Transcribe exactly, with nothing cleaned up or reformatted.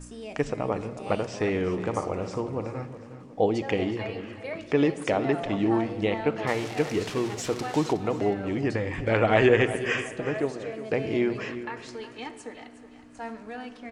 Cái sau đó bạn nó, bạn nó xèo cái mặt bạn nó xuống và nó nói ủa gì kỳ vậy? Cái clip cả clip thì vui, nhạc rất hay, rất dễ thương, sao cuối cùng nó buồn dữ vậy nè, đại loại vậy. Nói chung đáng yêu.